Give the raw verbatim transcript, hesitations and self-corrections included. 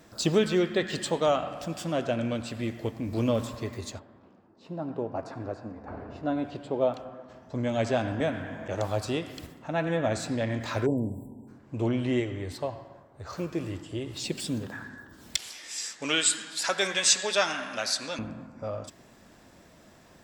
집을 지을 때 기초가 튼튼하지 않으면 집이 곧 무너지게 되죠. 신앙도 마찬가지입니다. 신앙의 기초가 분명하지 않으면 여러 가지 하나님의 말씀이 아닌 다른 논리에 의해서 흔들리기 쉽습니다. 오늘 사도행전 십오 장 말씀은